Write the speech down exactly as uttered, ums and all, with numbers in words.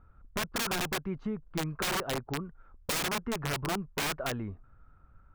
पुत्र गणपतीची किंकाळी ऐकून पार्वती घाबरून पळत आली.